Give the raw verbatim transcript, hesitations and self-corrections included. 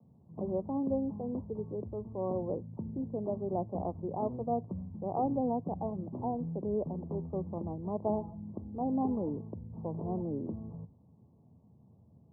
As we're finding things to be grateful for with each and every letter of the alphabet, we're on the letter M, and today I'm grateful for my mother, my memories, for memories.